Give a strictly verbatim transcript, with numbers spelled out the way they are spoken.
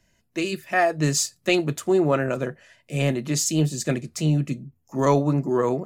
they've had this thing between one another, and it just seems it's going to continue to grow and grow.